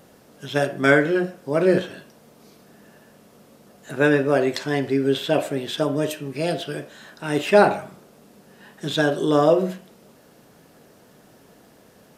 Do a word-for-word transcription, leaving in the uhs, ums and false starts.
Is that murder? What is it? If anybody claimed he was suffering so much from cancer, I shot him. Is that love?